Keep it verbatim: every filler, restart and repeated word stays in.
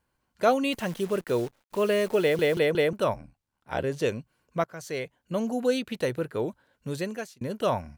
गावनि थांखिफोरखौ गले-गले दं आरो जों माखासे नंगुबै फिथाइफोरखौ नुजेनगासिनो दं।